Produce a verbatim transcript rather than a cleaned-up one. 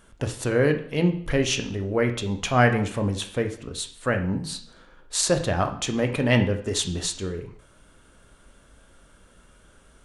The third, impatiently waiting tidings from his faithless friends, set out to make an end of this mystery.